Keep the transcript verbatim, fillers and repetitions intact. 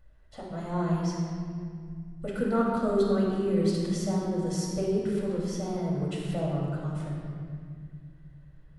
shut my eyes, but could not close my ears to the sound of the spade full of sand which fell on the coffin.